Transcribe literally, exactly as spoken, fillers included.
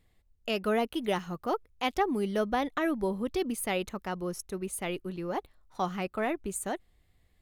এগৰাকী গ্ৰাহকক এটা মূল্যৱান আৰু বহুতে বিচাৰি থকা বস্তু বিচাৰি উলিওৱাত সহায় কৰাৰ পিছত